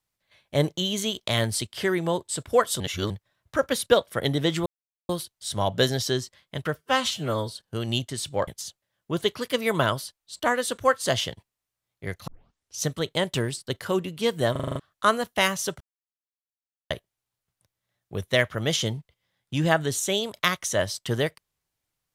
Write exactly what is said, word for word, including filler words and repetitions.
An easy and secure remote support solution purpose-built for individuals, small businesses, and professionals who need to support it. With a click of your mouse, start a support session. Your client simply enters the code you give them on the Fast Support site. With their permission, you have the same access to their